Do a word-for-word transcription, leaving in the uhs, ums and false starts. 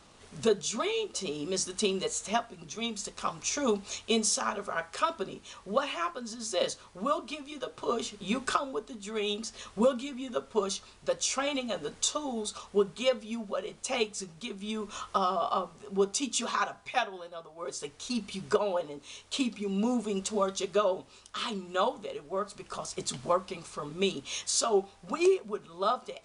The dream team is the team that's helping dreams to come true inside of our company. What happens is this: we'll give you the push, you come with the dreams, we'll give you the push, the training and the tools will give you what it takes and give you, uh, uh, will teach you how to pedal, in other words, to keep you going and keep you moving towards your goal. I know that it works because it's working for me. So we would love to